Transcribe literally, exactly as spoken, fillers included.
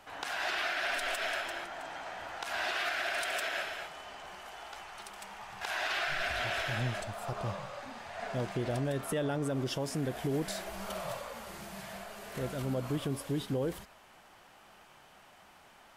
Alter Vater. Ja, okay, da haben wir jetzt sehr langsam geschossen, der Claude. Der jetzt einfach mal durch uns durchläuft.